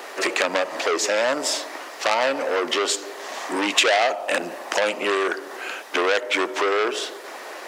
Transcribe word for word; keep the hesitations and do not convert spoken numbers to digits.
If you come up and place hands, fine, or just reach out and point your, direct your prayers.